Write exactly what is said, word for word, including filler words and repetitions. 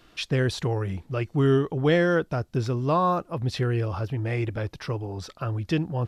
their story. Like, we're aware that there's a lot of material has been made about the Troubles, and we didn't want